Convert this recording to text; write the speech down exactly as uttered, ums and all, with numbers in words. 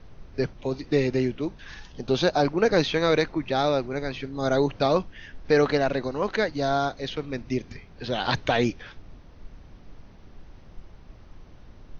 de, de, de YouTube. Entonces, alguna canción habré escuchado, alguna canción me habrá gustado, pero que la reconozca, ya eso es mentirte. O sea, hasta ahí.